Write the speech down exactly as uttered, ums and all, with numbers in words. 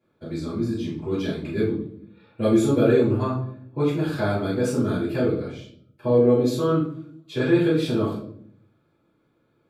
ربیزان میز جیم کرو جنگیده بود. رابینسون برای اونها حکم خرمگس معرکه رو داشت. پاول رابینسون چهره خیلی شناخت